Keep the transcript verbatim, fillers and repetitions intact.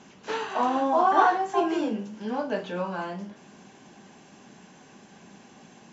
oh !huh! what you know the Jerome one